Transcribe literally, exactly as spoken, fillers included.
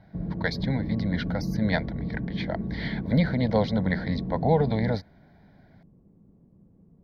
в костюмы в виде мешка с цементом и кирпича. В них они должны были ходить по городу и раз...